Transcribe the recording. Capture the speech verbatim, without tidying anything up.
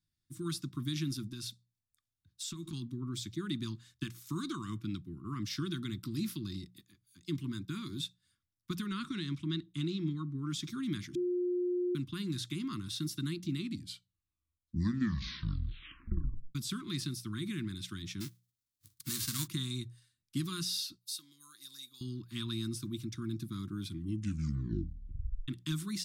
enforce the provisions of this so-called border security bill that further open the border. I'm sure they're going to gleefully implement those, but they're not going to implement any more border security measures. They've been playing this game on us since the nineteen eighties. But certainly since the Reagan administration, they've said, okay, give us some more illegal aliens that we can turn into voters, and we'll give you more. And every